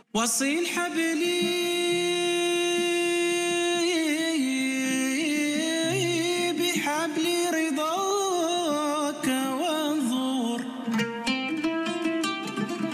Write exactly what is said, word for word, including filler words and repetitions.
وصيل حبلي بحبل رضاك وانظر